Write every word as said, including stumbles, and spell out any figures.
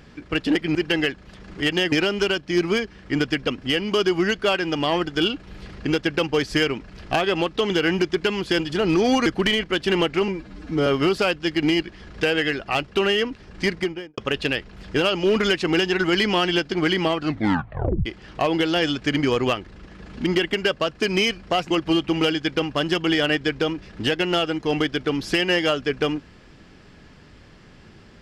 பிரச்சனைக்கு திட்டங்கள் என்ன நிரந்தர தீர்வு இந்த திட்டம் எண்பது விழுக்காடு இந்த மாவட்டத்தில் இந்த திட்டம் போய் சேரும். ஆக மொத்தம் இந்த ரெண்டு திட்டமும் சேர்ந்துச்சுன்னா நூறு குடிநீர் பிரச்சனை மற்றும் விவசாயத்துக்கு நீர் தேவைகள் அத்துணையும் தீர்க்கின்ற இந்த பிரச்சனை. இதனால் மூன்று லட்சம் இளைஞர்கள் வெளி மாநிலத்துக்கும் வெளி மாவட்டத்துக்கும் அவங்க எல்லாம் இதில் திரும்பி வருவாங்க. இங்க இருக்கின்ற பத்து நீர் பாஸ்கோல் புது தும்பலி திட்டம், பஞ்சபலி அணை திட்டம், ஜெகநாதன் கோம்பை திட்டம், சேனேகால் திட்டம்,